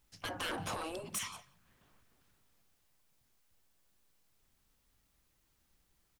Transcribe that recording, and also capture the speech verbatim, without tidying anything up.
At that point,